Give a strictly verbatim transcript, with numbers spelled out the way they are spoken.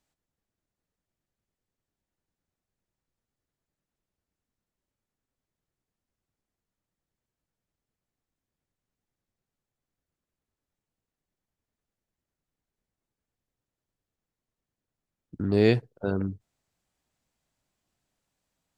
Nee, ähm,